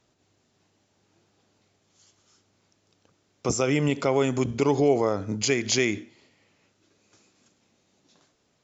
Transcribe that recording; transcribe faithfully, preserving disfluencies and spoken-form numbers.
позови мне кого нибудь другого джей джей